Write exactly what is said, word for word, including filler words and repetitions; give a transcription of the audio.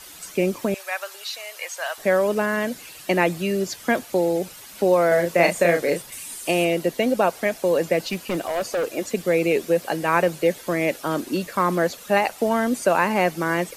Skin Queen Revolution. It's an apparel line, and I use Printful for that service. And the thing about Printful is that you can also integrate it with a lot of different um, e-commerce platforms. So I have mine